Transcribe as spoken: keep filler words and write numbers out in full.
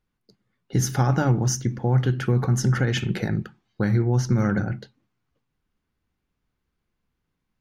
His father was deported to a concentration camp, where he was murdered.